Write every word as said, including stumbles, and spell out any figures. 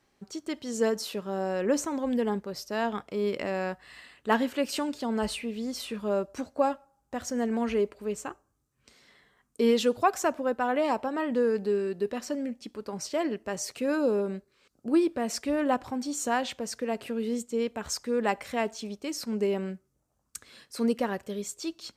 Un petit épisode sur, heu, le syndrome de l'imposteur et heu, la réflexion qui en a suivi sur, heu, pourquoi personnellement j'ai éprouvé ça. Et je crois que ça pourrait parler à pas mal de de de personnes multipotentielles parce que, hem, oui, parce que l'apprentissage, parce que la curiosité, parce que la créativité sont des, hem, sont des caractéristiques